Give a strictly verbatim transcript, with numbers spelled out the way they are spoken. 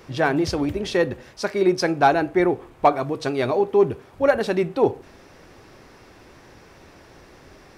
Johnny sa waiting shed sa kilid sang dalan pero pag abot sang iya nga utod, wala na siya didto.